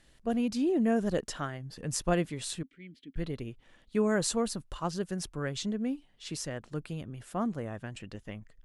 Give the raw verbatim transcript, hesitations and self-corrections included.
Bunny, do you know that at times, in spite of your supreme stupidity, you are a source of positive inspiration to me? She said, looking at me fondly, I ventured to think.